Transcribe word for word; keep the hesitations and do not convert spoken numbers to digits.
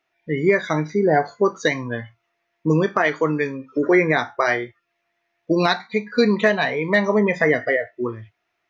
ไอ้เหี้ยครั้งที่แล้วโคตรเซ็งเลยมึงไม่ไปคนหนึ่งกูก็ยังอยากไปกูงัดให้ขึ้นแค่ไหนแม่งก็ไม่มีใครอยากไปกับกูเลย